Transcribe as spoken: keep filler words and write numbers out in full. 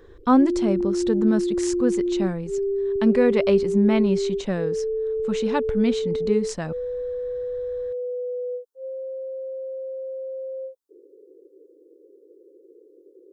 On the table stood the most exquisite cherries, and Gerda ate as many as she chose, for she had permission to do so.